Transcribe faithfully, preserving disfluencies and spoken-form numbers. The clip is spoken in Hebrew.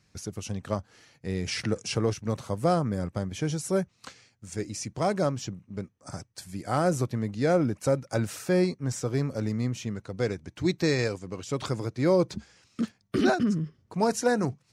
בספר שנקרא של... שלוש בנות חווה מ-אלפיים ושש עשרה, והיא סיפרה גם שהתביעה הזאת מגיעה לצד אלפי מסרים אלימים שהיא מקבלת, בטוויטר וברשתות חברתיות, כמו אצלנו.